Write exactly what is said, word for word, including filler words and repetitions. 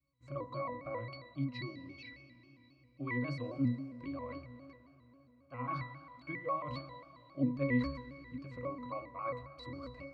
Frau Grauberg in die Schule ist. Und ihr Sohn, der Jari. Der drei Jahre Unterricht bei der Frau Grauberg besucht hat.